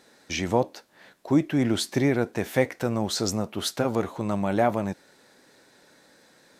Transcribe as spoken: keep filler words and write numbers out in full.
живот, които илюстрират ефекта на осъзнатостта върху намаляването